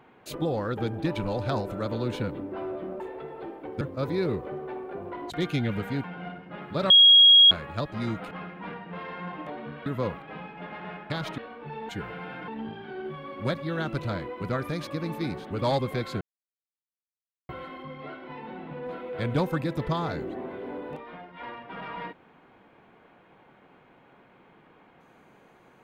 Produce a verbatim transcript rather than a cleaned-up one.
Explore the digital health revolution. Of you. Speaking of the future, let our guide help you your vote. Cast your future. Whet your appetite with our Thanksgiving feast with all the fixes. And don't forget the pies.